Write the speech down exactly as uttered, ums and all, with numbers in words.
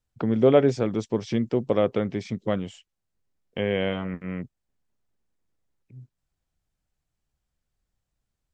cinco mil dólares al dos por ciento para treinta y cinco años. Em,